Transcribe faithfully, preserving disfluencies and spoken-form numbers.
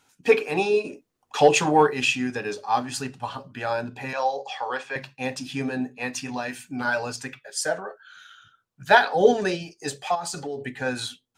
pick any culture war issue that is obviously beyond the pale, horrific, anti-human, anti-life, nihilistic, et cetera. That only is possible because